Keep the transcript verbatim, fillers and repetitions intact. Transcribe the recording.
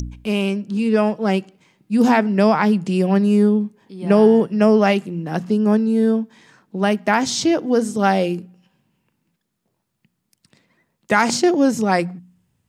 and you don't like you have no I D on you, yeah. no no like nothing on you. Like that shit was like that shit was like